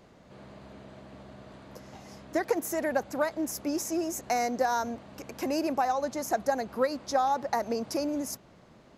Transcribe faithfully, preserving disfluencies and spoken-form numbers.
They're considered a threatened species, and um, Canadian biologists have done a great job at maintaining the species.